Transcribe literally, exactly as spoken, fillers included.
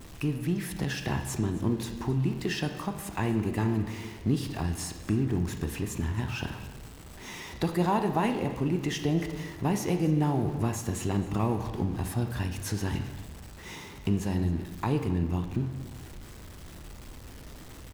Gewiefter Staatsmann und politischer Kopf eingegangen, nicht als bildungsbeflissener Herrscher. Doch gerade weil er politisch denkt, weiß er genau, was das Land braucht, um erfolgreich zu sein. In seinen eigenen Worten: